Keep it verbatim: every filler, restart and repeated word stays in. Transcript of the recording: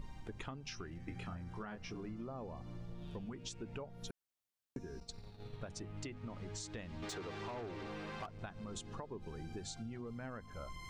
the country became gradually lower, from which the doctor concluded that it did not extend to the pole, but that most probably this new America